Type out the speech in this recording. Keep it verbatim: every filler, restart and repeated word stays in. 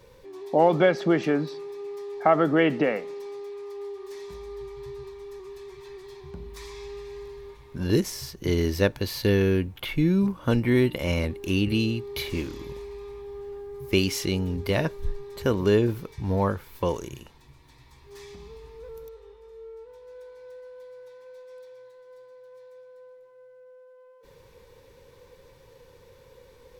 All best wishes. Have a great day. This is episode two hundred eighty-two. Facing Death to Live More Fully.